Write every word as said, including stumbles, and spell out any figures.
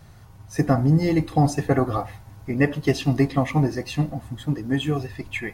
C'est un mini-électroencéphalographe et une application déclenchant des actions en fonction des mesures effectuées.